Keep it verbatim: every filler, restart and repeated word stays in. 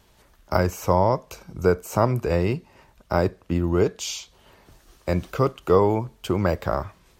I thought that someday I'd be rich and could go to Mecca.